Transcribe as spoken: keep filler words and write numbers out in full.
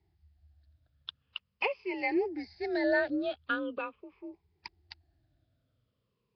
Esi le nuɖusi me la nye aŋgba ƒuƒu.